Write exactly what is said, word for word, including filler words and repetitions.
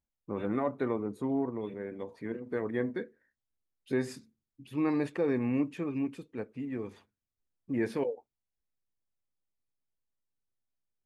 los del norte, los del sur, los del occidente, oriente, pues es, es una mezcla de muchos, muchos platillos. Y eso,